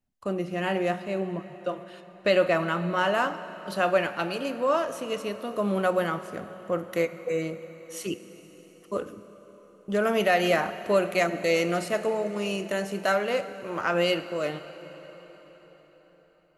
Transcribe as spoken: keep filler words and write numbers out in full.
condiciona el viaje un montón. Pero que a unas malas, o sea, bueno, a mí Lisboa sigue siendo como una buena opción, porque eh, sí, por- yo lo miraría, porque aunque no sea como muy transitable, a ver, pues